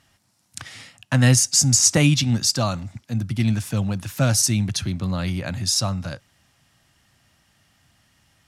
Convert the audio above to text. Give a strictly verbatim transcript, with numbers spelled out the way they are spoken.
And there's some staging that's done in the beginning of the film with the first scene between Bill Nighy and his son that